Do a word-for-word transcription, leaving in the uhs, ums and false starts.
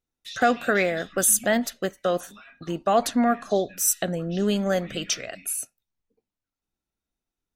pro career was spent with both the Baltimore Colts and the New England Patriots.